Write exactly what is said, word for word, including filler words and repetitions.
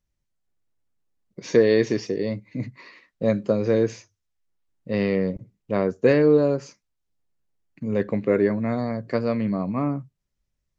Sí, sí, sí. Entonces, eh, las deudas, le compraría una casa a mi mamá,